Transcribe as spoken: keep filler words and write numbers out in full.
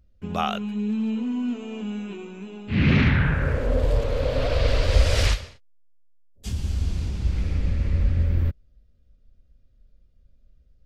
बाद।